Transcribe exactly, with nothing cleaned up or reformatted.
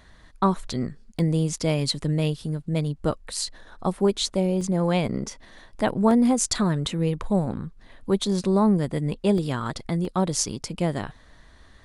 Often, in these days of the making of many books, of which there is no end, that one has time to read a poem which is longer than the Iliad and the Odyssey together.